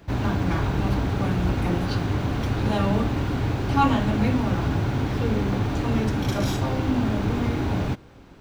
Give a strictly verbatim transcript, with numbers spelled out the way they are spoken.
หนักหนาพอสมควรเหมือนกันค่ะแล้วเท่านั้นมันไม่พอคือทำไมถึงกับต้องมาด้วย